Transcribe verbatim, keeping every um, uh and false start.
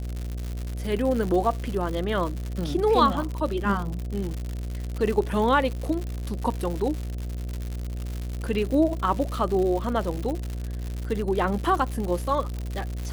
재료는 뭐가 필요하냐면 음, 키노아 한 컵이랑 음. 음, 그리고 병아리 콩 두 컵 정도, 그리고 아보카도 하나 정도, 그리고 양파 같은 거 써, 야,